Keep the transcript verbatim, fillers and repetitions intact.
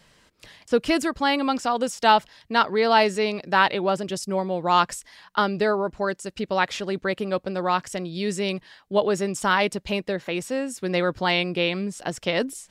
So kids were playing amongst all this stuff, not realizing that it wasn't just normal rocks. Um, there are reports of people actually breaking open the rocks and using what was inside to paint their faces when they were playing games as kids.